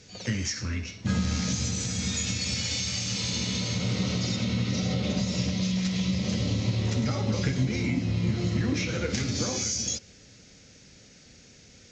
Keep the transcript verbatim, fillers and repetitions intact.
Thanks, Clank. Don't look at me. You said it was broken.